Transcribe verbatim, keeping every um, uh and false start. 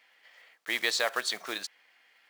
Previous efforts included